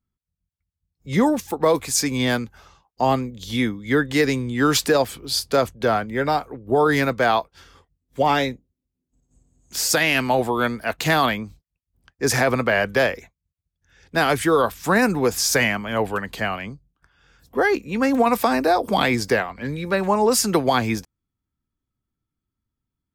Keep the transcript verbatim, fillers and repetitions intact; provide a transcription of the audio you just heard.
you're focusing in on you. You're getting your stuff, stuff done. You're not worrying about why Sam over in accounting is having a bad day. Now, if you're a friend with Sam over in accounting, great. You may want to find out why he's down, and you may want to listen to why he's down.